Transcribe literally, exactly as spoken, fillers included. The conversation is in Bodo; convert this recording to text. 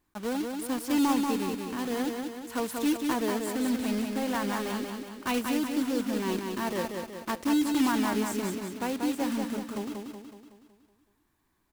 सासे मावगिरि आरो सावस्रि आरो सोलोंथाइनिफ्राय लानानै आइजो गोहो होनाय आरो आथोन समानारिसिम बायदि जाहोनफोरखौ